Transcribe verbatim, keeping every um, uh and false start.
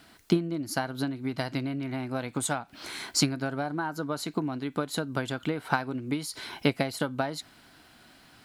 तीन दिन सार्वजनिक बिदा दिने निर्णय गरेको छ। सिंहदरबारमा आज बसेको मन्त्री परिषद बैठकले फागुन बीस, एक्काइस र बाइस